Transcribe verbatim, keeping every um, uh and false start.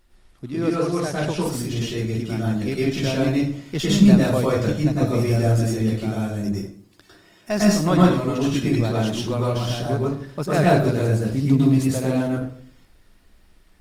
hogy ő az ország sokszínűségét kívánja képviselni, és mindenfajta hitnek a védelmezője kíván lenni. Ezt a nagyon nagy spirituális rugalmasságot az elkötelezett hindu miniszterelnök